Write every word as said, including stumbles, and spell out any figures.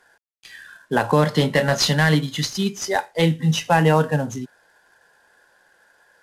La Corte internazionale di giustizia è il principale organo giudiziario